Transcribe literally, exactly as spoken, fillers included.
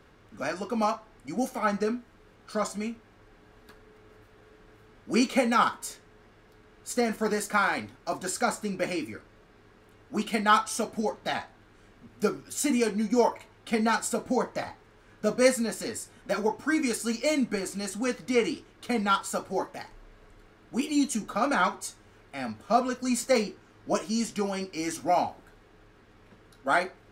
Go ahead and look them up. You will find them. Trust me. We cannot stand for this kind of disgusting behavior. We cannot support that. The city of New York cannot support that. The businesses that were previously in business with Diddy cannot support that. We need to come out and publicly state what he's doing is wrong. Right?